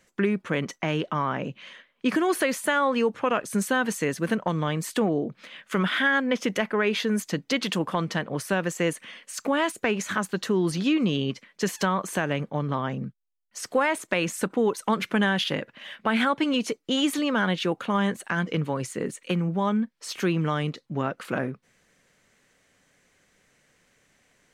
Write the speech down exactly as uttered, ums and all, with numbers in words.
Blueprint A I. You can also sell your products and services with an online store. From hand-knitted decorations to digital content or services, Squarespace has the tools you need to start selling online. Squarespace supports entrepreneurship by helping you to easily manage your clients and invoices in one streamlined workflow.